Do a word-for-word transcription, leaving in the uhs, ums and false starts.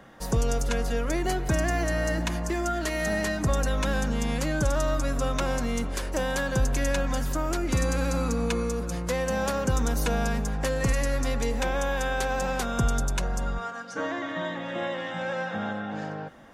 Full of treachery and pain. You only aim for the money, in love with my money, and I'll kill much for you. Get out of my sight and leave me behind.